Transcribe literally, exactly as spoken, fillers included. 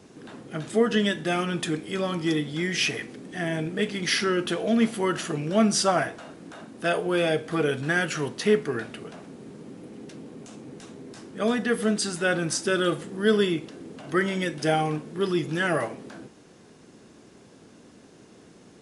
I'm forging it down into an elongated U shape and making sure to only forge from one side. That way I put a natural taper into it. The only difference is that instead of really bringing it down really narrow,